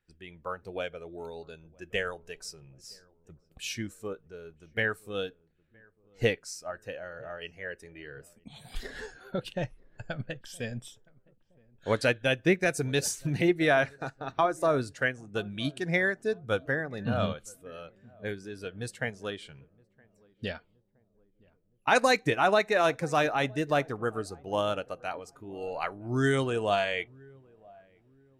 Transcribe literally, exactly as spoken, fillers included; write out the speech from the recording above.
is being burnt away by the world, and the Daryl Dixons, the Shoefoot, the the Barefoot Hicks are ta- are, are inheriting the earth. Okay, that makes sense. Which I I think that's a miss. Maybe I I always thought it was translated the meek inherited, but apparently no. Mm-hmm. It's the it was is a mistranslation. Yeah, I liked it. I liked it because I I did like the Rivers of Blood. I thought that was cool. I really like